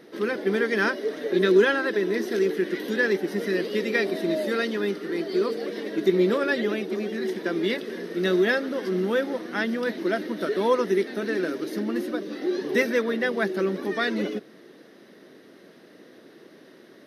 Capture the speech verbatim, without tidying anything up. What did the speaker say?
Primero que nada, inaugurar la dependencia de infraestructura de eficiencia energética que se inició el año veinte veintidós y terminó el año veinte veintitrés, y también inaugurando un nuevo año escolar junto a todos los directores de la educación municipal, desde Huaynagua hasta Loncopan.